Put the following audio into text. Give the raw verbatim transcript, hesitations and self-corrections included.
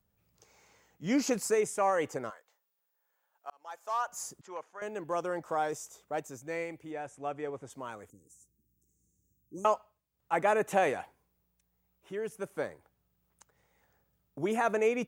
You should say sorry tonight. Uh, my thoughts to a friend and brother in Christ, writes his name, P S, love you, with a smiley face. Well, I got to tell you, here's the thing. We have an eighty